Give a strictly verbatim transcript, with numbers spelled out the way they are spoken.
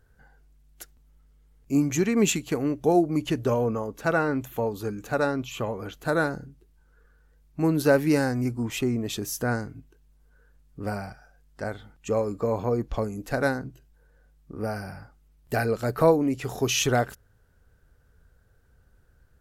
اینجوری میشه که اون قومی که داناترند، فاضلترند، شاعرترند، منزوی‌اند، یه گوشه‌ای نشستند و در جایگاه‌های پایین‌ترند و دلقکانی که خوشرق